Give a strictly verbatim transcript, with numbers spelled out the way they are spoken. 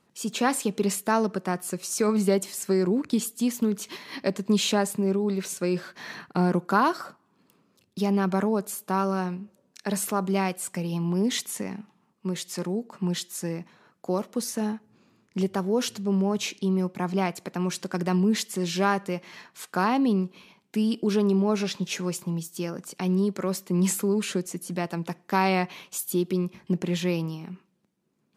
Сейчас я перестала пытаться все взять в свои руки, стиснуть этот несчастный руль в своих э, руках. Я, наоборот, стала расслаблять скорее мышцы, мышцы рук, мышцы корпуса, для того, чтобы мочь ими управлять. Потому что когда мышцы сжаты в камень, ты уже не можешь ничего с ними сделать. Они просто не слушаются тебя, там такая степень напряжения.